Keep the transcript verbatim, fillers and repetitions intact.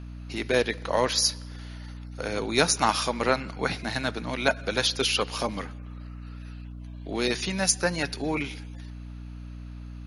يبارك عرس ويصنع خمرا، واحنا هنا بنقول لا بلاش تشرب خمر. وفي ناس تانية تقول